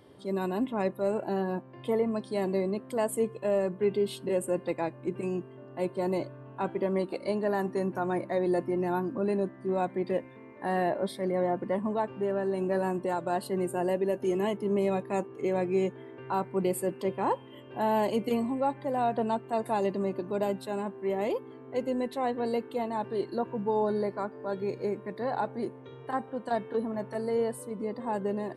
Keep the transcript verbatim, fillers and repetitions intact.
කියනවා ට්‍රයිපල් කෙලින්ම කියන්න වෙන්නේ ක්ලාසික් බ්‍රිටිෂ් ඩෙසර්ට් එකක්. ඉතින් ඒ කියන්නේ අපිට මේක එංගලන්තෙන් තමයි ඇවිල්ලා තියෙන්නේ. මම ඔලිනුත් කිව්වා අපිට ඔස්ට්‍රේලියාවේ අපිට හුඟක් දේවල් එංගලන්තයේ ආభాෂය නිසා ලැබිලා තියෙනවා. ඉතින් මේ වකත් ඒ වගේ ආපු ඩෙසර්ට් එකක්. ඉතින් හුඟක් කාලවට නත්තල් කාලෙට මේක ගොඩක් ජනප්‍රියයි. ඉතින් මේ ට්‍රයිපල් එක කියන්නේ අපි ලොකු බෝල් එකක් වගේ ඒකට අපි තට්ටු තට්ටු එහෙම නැත්නම් ලේයර්ස් විදියට හදන